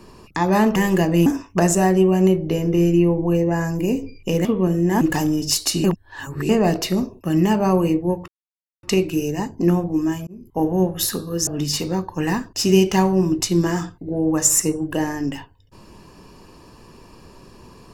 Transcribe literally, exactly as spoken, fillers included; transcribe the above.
abantu nga be bazaalibwa n'eddembe ery'obwebange era bonna nkanya ekitiibwa bwe batyo bonna baweebwa okutegeera n'obumanyi oba obusobozi buli kye bakola kireetawo omutima gw'obwa Ssebuganda.